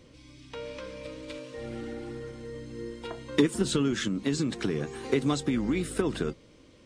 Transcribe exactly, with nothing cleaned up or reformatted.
If the solution isn't clear, it must be refiltered.